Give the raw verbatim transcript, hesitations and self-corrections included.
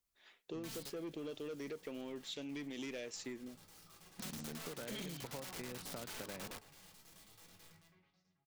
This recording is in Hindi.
तो उन सबसे अभी थोड़ा थोड़ा धीरे प्रमोशन भी मिल ही रहा है इस चीज में। तो रहा है बहुत तेज स्टार्ट कर रहा है।